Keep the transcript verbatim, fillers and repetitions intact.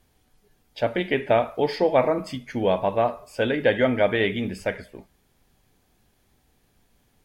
Txapelketa oso garrantzitsua bada zelaira joan gabe egin dezakezu.